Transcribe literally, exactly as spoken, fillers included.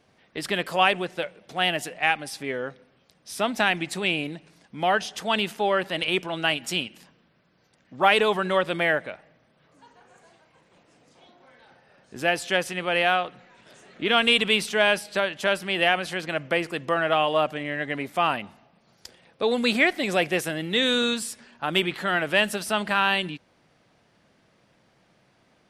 is going to collide with the planet's atmosphere sometime between March twenty-fourth and April nineteenth, right over North America. Does that stress anybody out? You don't need to be stressed. Trust me, the atmosphere is going to basically burn it all up and you're going to be fine. But when we hear things like this in the news, uh, maybe current events of some kind,